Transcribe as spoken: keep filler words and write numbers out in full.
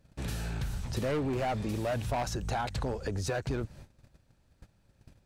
Today we have the Lead Faucet Tactical Executive